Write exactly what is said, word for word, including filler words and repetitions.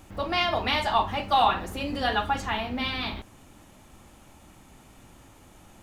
ก็แม่บอกแม่จะออกให้ก่อนเดี๋ยวสิ้นเดือนแล้วค่อยใช้ให้แม่